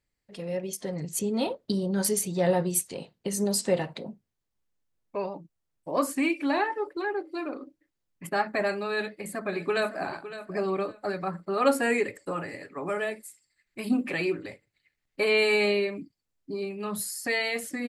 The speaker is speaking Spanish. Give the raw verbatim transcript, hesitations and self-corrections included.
que había visto en el cine y no sé si ya la viste. Es Nosferatu. Oh, oh, sí, claro, claro, claro. Estaba esperando ver esa película, ah, porque adoro, además, adoro ser director. eh, Robert X es increíble. Eh, y no sé si